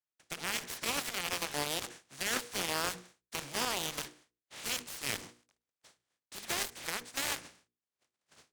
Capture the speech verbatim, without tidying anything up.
The unfortunately, therefore, the world hates you. Did you guys catch that?